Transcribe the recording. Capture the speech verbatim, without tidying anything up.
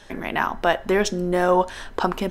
right now, but there's no pumpkin